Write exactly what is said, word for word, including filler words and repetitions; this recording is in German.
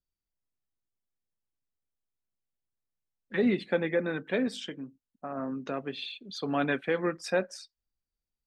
Ey, ich kann dir gerne eine Playlist schicken. Ähm, da habe ich so meine Favorite Sets.